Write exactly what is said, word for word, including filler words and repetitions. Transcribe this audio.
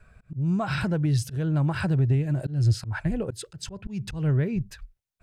ما حدا بيستغلنا، ما حدا بيضايقنا الا اذا سمحنا له. it's, it's what we tolerate.